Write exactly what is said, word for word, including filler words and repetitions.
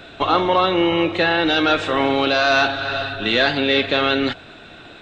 أمرا كان مفعولا ليهلك من